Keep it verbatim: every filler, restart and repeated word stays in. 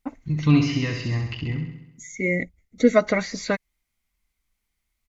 In Tunisia sì, anch'io. Sì. Tu hai fatto lo stesso.